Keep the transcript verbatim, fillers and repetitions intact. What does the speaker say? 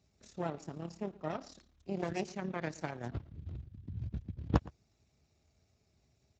sexuals amb el seu cos i la deixa embarassada.